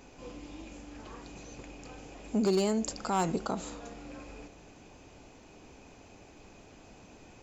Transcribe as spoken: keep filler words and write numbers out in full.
глент кабиков